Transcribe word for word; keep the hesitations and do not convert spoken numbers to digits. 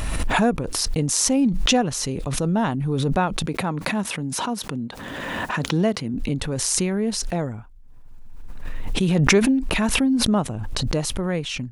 Herbert's insane jealousy of the man who was about to become Catherine's husband had led him into a serious error. He had driven Catherine's mother to desperation.